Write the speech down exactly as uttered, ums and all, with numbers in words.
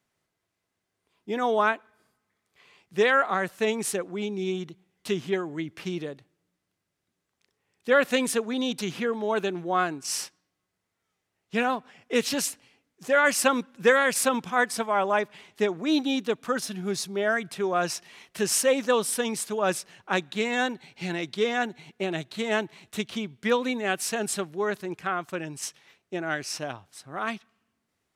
You know what? There are things that we need to hear repeated. There are things that we need to hear more than once. You know, it's just, there are some, there are some parts of our life that we need the person who's married to us to say those things to us again and again and again to keep building that sense of worth and confidence in ourselves, all right?